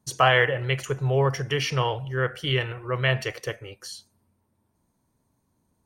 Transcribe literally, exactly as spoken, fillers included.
inspired and mixed with more traditional European Romantic techniques.